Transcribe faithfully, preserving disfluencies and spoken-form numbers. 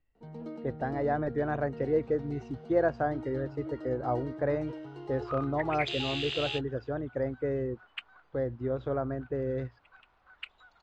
que están allá metidos en la ranchería y que ni siquiera saben que Dios existe, que aún creen que son nómadas, que no han visto la civilización y creen que pues Dios solamente es